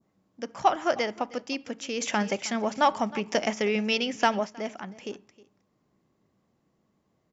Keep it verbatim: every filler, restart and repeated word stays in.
The court heard that the property purchase transaction was not completed as the remaining sum was left unpaid.